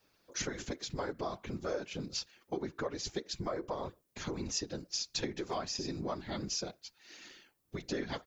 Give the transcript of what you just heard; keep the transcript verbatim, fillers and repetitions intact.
True fixed mobile convergence, what we've got is fixed mobile coincidence, two devices in one handset. We do have